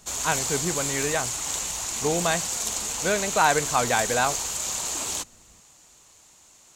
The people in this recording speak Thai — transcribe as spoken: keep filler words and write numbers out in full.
อ่านหนังสือพี่วันนี้หรือยังรู้ไหมเรื่องนั้นกลายเป็นข่าวใหญ่ไปแล้ว